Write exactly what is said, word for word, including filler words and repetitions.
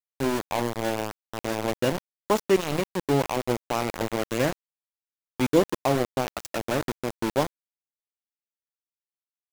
our, our then first thing we need to do our file over there. We go to our file as array because we want